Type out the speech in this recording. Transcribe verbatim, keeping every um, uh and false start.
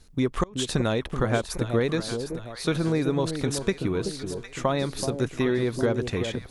We approach tonight perhaps the greatest, certainly the most conspicuous, triumphs of the theory of gravitation.